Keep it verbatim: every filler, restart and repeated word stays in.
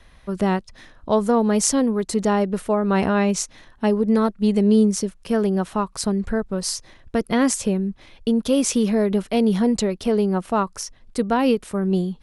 that, although my son were to die before my eyes, I would not be the means of killing a fox on purpose, but asked him, in case he heard of any hunter killing a fox, to buy it for me,